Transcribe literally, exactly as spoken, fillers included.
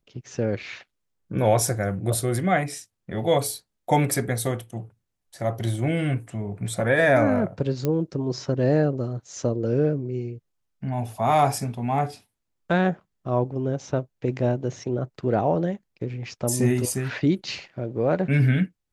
que que você acha? Nossa, cara, gostoso demais. Eu gosto. Como que você pensou, tipo, sei lá, presunto, Ah, mussarela, presunto, mussarela, salame. um alface, um tomate? É, algo nessa pegada assim natural, né? Que a gente tá Sei, muito sei. fit agora. Uhum.